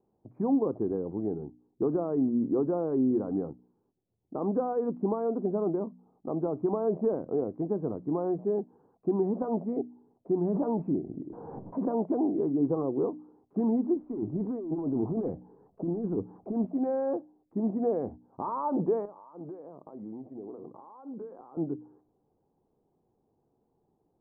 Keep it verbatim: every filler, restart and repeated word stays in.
귀여운 것 같아요. 내가 보기에는 여자아이 여자아이라면 남자아이도 김하연도 괜찮은데요. 남자 김하연 씨, 예, 괜찮잖아. 김하연 씨, 김혜상 씨, 김혜상 씨, 해상창 이상하고요. 김희수 씨, 희수에 있는 건 좀 흔해. 김희수, 김신혜, 김신혜, 안 돼, 안 돼. 아 윤신혜구나. 안 돼, 안 돼.